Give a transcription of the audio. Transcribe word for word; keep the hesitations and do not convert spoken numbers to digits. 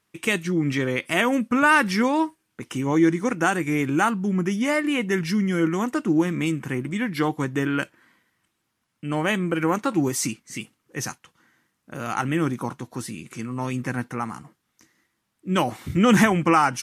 che aggiungere? È un plagio? Perché voglio ricordare che l'album degli Eli è del giugno del novantadue, mentre il videogioco è del novembre novantadue. Sì, sì, esatto. Uh, almeno ricordo così, che non ho internet alla mano. No, non è un plagio.